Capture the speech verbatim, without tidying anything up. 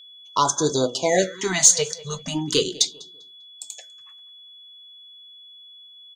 after the characteristic looping gait.